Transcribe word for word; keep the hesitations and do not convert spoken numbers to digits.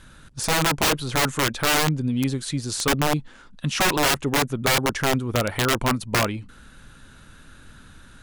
The sound of her pipes is heard for a time, then the music ceases suddenly, and shortly afterward the dog returns without a hair upon its body.